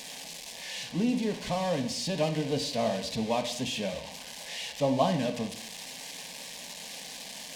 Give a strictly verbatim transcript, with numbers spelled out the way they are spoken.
Leave your car and sit under the stars to watch the show. The lineup of